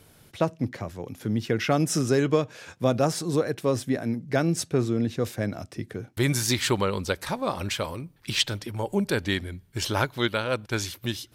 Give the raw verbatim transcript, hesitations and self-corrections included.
Plattencover. Und für Michael Schanze selber war das so etwas wie ein ganz persönlicher Fanartikel. Wenn Sie sich schon mal unser Cover anschauen, ich stand immer unter denen. Es lag wohl daran, dass ich mich